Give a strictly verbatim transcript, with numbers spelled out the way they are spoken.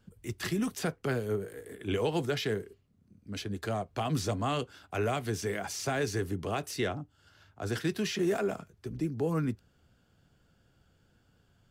התחילו קצת, לאור העובדה שמה שנקרא, פעם זמר עלה וזה עשה איזה ויברציה, אז החליטו שיאללה, אתם יודעים, בואו נ...